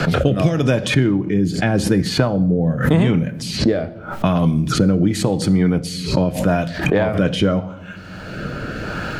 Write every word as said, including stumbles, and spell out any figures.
Well, part of that too is as they sell more mm-hmm. units. Yeah. Um, so I know we sold some units off that yeah. off that show.